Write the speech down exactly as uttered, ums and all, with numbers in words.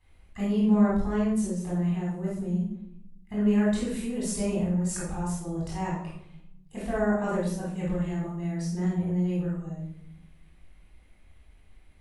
I need more appliances than I have with me, and we are too few to stay and risk a possible attack if there are others of Ibrahim Omer's men in the neighborhood.